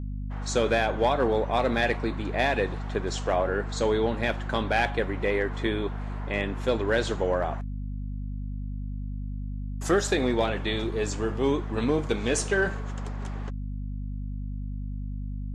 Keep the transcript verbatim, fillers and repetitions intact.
So that water will automatically be added to the sprouter, so we won't have to come back every day or two and fill the reservoir up. First thing we want to do is remove, remove the mister